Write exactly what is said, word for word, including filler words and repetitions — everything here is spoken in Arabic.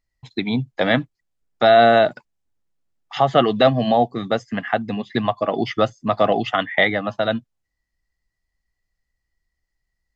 مسلمين، تمام. فحصل قدامهم موقف بس من حد مسلم، ما قرأوش، بس ما قرأوش عن حاجة مثلا.